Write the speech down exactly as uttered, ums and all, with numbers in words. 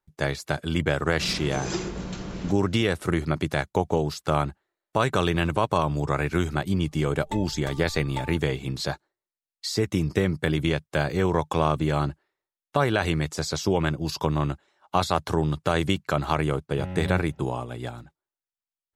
täistä Liberecciään. Gurdjieff-ryhmä pitää kokoustaan, paikallinen vapaamuurariryhmä initioida uusia jäseniä riveihinsä, Setin temppeli viettää euroklaaviaan, tai lähimetsässä Suomen uskonnon Asatrun tai Vikkan harjoittajat tehdä rituaalejaan.